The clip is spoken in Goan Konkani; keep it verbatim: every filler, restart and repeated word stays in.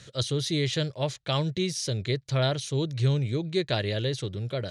असोसिएशन ऑफ काउंटीज संकेतथळार सोद घेवन योग्य कार्यालय सोदून काडात.